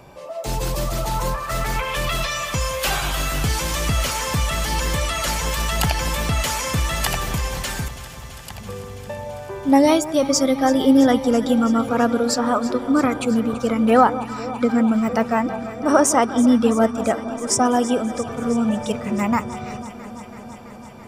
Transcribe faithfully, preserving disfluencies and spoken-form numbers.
Nah guys, di episode kali ini lagi-lagi Mama Farah berusaha untuk meracuni pikiran Dewa dengan mengatakan bahwa saat ini Dewa tidak usah lagi untuk perlu memikirkan Nana.